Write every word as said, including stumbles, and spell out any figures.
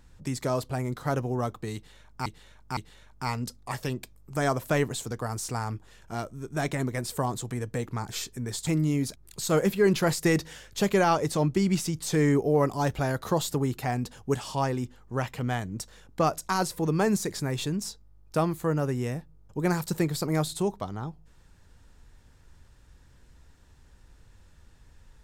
These girls playing incredible rugby, and, and I think they are the favourites for the Grand Slam. Uh, their game against France will be the big match in this continues. So if you're interested, check it out. It's on B B C Two or on iPlayer across the weekend. Would highly recommend. But as for the men's Six Nations, done for another year, we're going to have to think of something else to talk about now.